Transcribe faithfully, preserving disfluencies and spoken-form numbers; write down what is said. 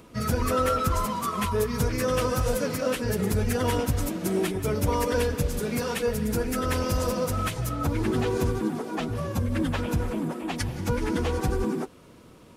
तेरी गलियां गलियां तेरी गलियां निकल पावे गलियां तेरी गलियां